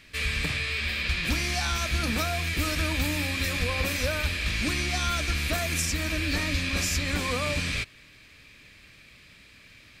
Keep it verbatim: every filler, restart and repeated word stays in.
We are the hope of the wounded warrior. We are the face of the nameless hero.